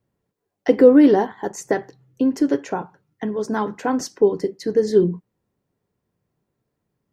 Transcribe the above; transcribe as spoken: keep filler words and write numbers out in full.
A gorilla had stepped into the trap and was now transported to the zoo.